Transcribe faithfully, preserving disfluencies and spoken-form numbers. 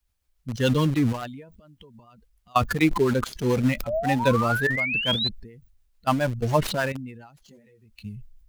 ਜਦੋਂ ਦੀਵਾਲੀਆਪਨ ਤੋਂ ਬਾਅਦ ਆਖਰੀ ਕੋਡਕ ਸਟੋਰ ਨੇ ਆਪਣੇ ਦਰਵਾਜ਼ੇ ਬੰਦ ਕਰ ਦਿੱਤੇ ਤਾਂ ਮੈਂ ਬਹੁਤ ਸਾਰੇ ਨਿਰਾਸ਼ ਚਿਹਰੇ ਵੇਖੇ।